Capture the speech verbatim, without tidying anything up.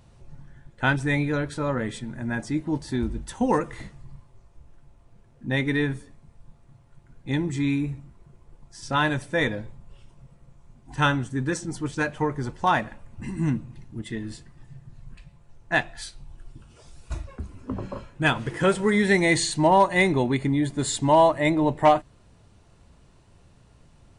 times the angular acceleration, and that's equal to the torque negative mg sine of theta times the distance which that torque is applied at, which is x. Now, because we're using a small angle, we can use the small angle approximation.